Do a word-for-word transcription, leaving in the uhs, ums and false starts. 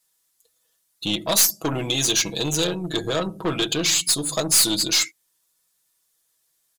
Die Ostpolynesischen Inseln gehören politisch zu Französisch.